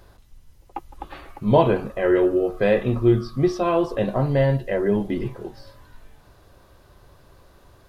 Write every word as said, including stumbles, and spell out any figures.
Modern aerial warfare includes missiles and unmanned aerial vehicles.